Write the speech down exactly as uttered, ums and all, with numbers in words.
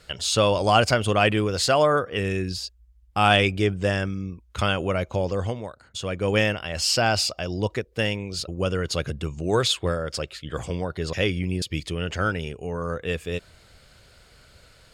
And so a lot of times what I do with a seller is I give them kind of what I call their homework. So I go in, I assess, I look at things, whether it's like a divorce where it's like your homework is, hey, you need to speak to an attorney, or if it